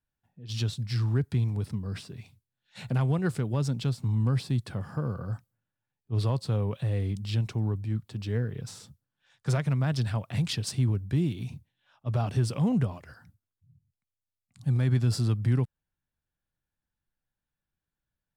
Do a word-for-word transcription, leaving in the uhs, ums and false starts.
is just dripping with mercy. And I wonder if it wasn't just mercy to her, it was also a gentle rebuke to Jairus. Because I can imagine how anxious he would be about his own daughter. And maybe this is a beautiful